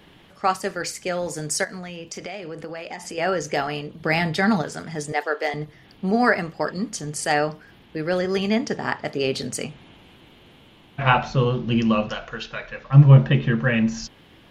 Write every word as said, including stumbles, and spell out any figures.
crossover skills. And certainly today, with the way S E O is going, brand journalism has never been more important. And so we really lean into that at the agency. Absolutely love that perspective. I'm going to pick your brains